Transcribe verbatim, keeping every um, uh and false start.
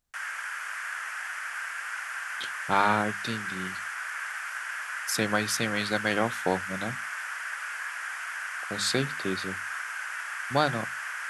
Ah, entendi. Sem mais sem menos da melhor forma, né? Com certeza. Mano,